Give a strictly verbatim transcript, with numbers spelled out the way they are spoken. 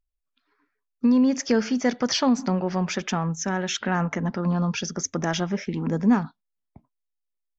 "Niemiecki oficer potrząsnął głową przecząco, ale szklankę napełnioną przez gospodarza wychylił do dna."